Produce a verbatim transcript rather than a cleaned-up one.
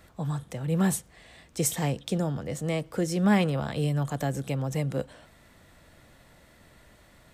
思っております。実際昨日もですね、くじまえには家の片付けも全部